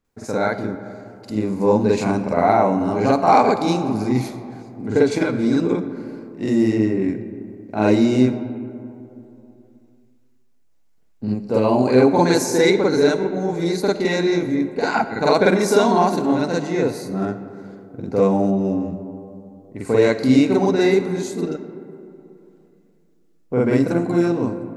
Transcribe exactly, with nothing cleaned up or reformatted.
Será que, que vão deixar entrar ou não? Eu já estava aqui, inclusive, eu já tinha vindo, e aí... Então, eu comecei, por exemplo, com o visto aquele, ah, aquela permissão nossa de noventa dias, né? Então, e foi aqui que eu mudei para o estudante. Foi bem tranquilo.